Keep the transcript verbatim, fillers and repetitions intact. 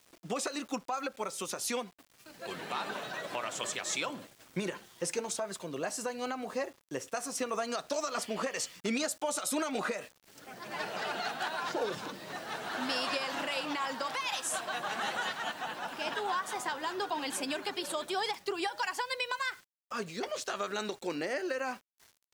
voy a salir culpable por asociación. ¿Culpable? ¿Por asociación? Mira, es que no sabes, cuando le haces daño a una mujer, le estás haciendo daño a todas las mujeres. Y mi esposa es una mujer. Oh. Miguel Reinaldo Pérez. ¿Qué tú haces hablando con el señor que pisoteó y destruyó el corazón de mi mamá? Ay, yo no estaba hablando con él, era...